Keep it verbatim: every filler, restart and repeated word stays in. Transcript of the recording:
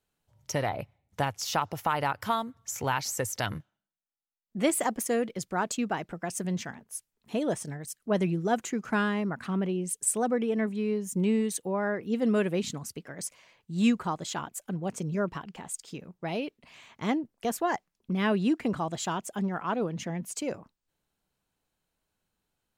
today. That's shopify.com slash system. This episode is brought to you by Progressive Insurance. Hey, listeners, whether you love true crime or comedies, celebrity interviews, news, or even motivational speakers, you call the shots on what's in your podcast queue, right? And guess what? Now you can call the shots on your auto insurance, too.